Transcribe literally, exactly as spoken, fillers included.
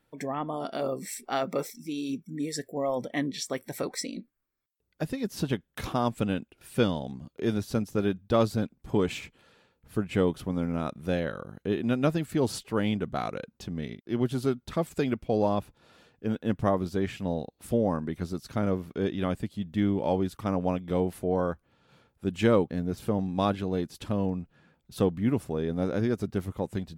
drama of uh, both the music world and just like the folk scene. I think it's such a confident film in the sense that it doesn't push for jokes when they're not there. It, nothing feels strained about it to me, which is a tough thing to pull off in an improvisational form, because it's kind of, you know, I think you do always kind of want to go for the joke, and this film modulates tone so beautifully, and I think that's a difficult thing to